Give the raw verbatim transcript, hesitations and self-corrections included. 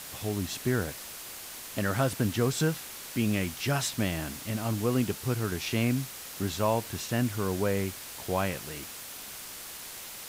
Holy Spirit, and her husband Joseph, being a just man and unwilling to put her to shame, resolved to send her away quietly.